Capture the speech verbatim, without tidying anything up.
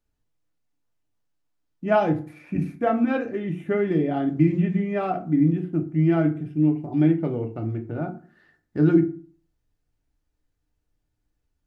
Ya sistemler e, şöyle yani birinci dünya, birinci sınıf dünya ülkesinde olsa Amerika'da olsan mesela ya da